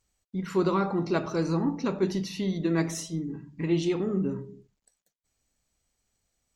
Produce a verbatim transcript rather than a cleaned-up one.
Il faudra qu'on te la présente, la petite fille de Maxime, elle est gironde.